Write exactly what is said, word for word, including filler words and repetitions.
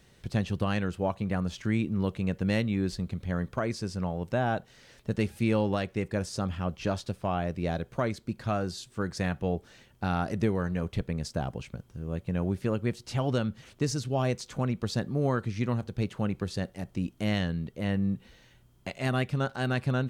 potential diners walking down the street and looking at the menus and comparing prices and all of that, that they feel like they've got to somehow justify the added price because, for example, uh, there were no tipping establishment. They're like, you know, we feel like we have to tell them this is why it's twenty percent more because you don't have to pay twenty percent at the end. And and I can and I can